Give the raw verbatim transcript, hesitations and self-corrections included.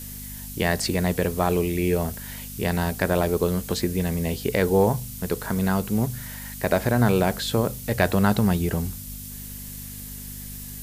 για, έτσι, για να υπερβάλλω λίγο, για να καταλάβει ο κόσμος πόση δύναμη έχει. Εγώ, με το coming out μου, κατάφερα να αλλάξω εκατό άτομα γύρω μου.